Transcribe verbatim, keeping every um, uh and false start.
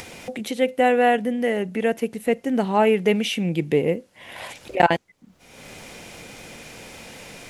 Çok içecekler verdin de bira teklif ettin de hayır demişim gibi. Yani